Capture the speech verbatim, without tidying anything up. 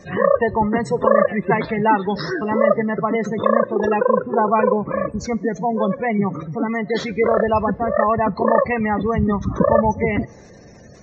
Te convenzo con el freestyle que largo. Solamente me parece que en esto de la cultura valgo y siempre pongo empeño. Solamente si quiero de la batalla ahora como que me adueño. Como que